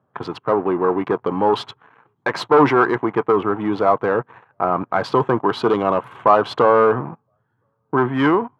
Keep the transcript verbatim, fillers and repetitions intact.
because it's probably where we get the most exposure if we get those reviews out there. Um, I still think we're sitting on a five-star review.